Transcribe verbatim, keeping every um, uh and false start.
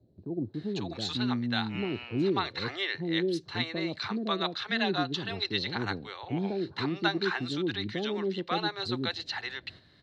조금 수상합니다. 조금 수상합니다. 음. 사망 당일 앱스타인의 감방 앞 카메라가 촬영이 되지가 않았고요. 담당 간수들의 규정을 비판하면서까지 자리를 비...